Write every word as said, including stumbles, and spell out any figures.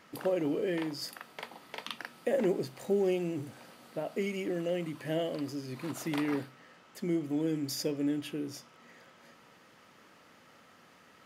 quite a ways, and it was pulling about eighty or ninety pounds, as you can see here, to move the limbs seven inches.